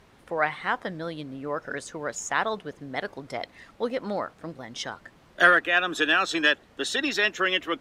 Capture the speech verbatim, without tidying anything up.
For a half a million New Yorkers who are saddled with medical debt. We'll get more from Glenn Schuck. Eric Adams announcing that the city's entering into a